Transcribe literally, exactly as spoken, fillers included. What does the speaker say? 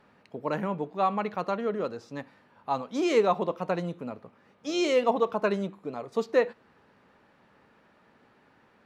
ここら辺は僕があんまり語るよりはですね、あのいい映画ほど語りにくくなると、いい映画ほど語りにくくなる。そして